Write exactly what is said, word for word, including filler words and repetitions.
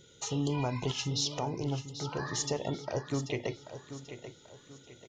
Sending vibration strong enough to register an acute detect.